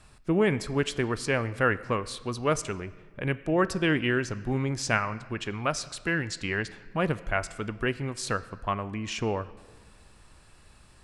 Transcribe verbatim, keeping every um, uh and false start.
The wind, to which they were sailing very close, was westerly, and it bore to their ears a booming sound which in less experienced ears might have passed for the breaking of surf upon a lee shore.